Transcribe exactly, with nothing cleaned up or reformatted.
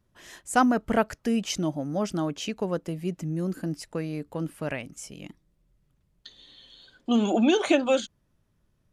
саме практичного можна очікувати від Мюнхенської конференції? Ну, Мюнхен важливий.